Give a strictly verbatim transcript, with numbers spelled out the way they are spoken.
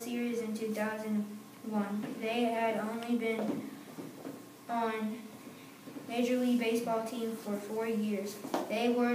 Series in two thousand one. They had only been on Major League Baseball team for four years. They were